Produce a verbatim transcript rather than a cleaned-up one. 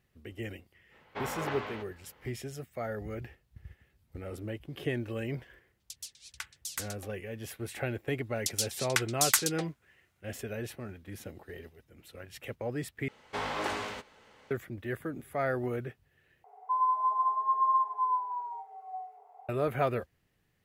beginning. This is what they were, just pieces of firewood when I was making kindling. And I was like, I just was trying to think about it because I saw the knots in them. And I said, I just wanted to do something creative with them. So I just kept all these pieces. They're from different firewood. I love how they're